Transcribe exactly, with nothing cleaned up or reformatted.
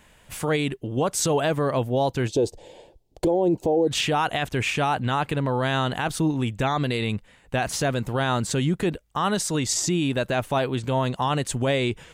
afraid whatsoever of Walters, just going forward, shot after shot, knocking him around, absolutely dominating that seventh round. So you could honestly see that that fight was going on its way